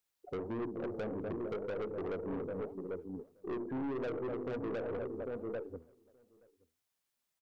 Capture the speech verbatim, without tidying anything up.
Et puis la question de la question de la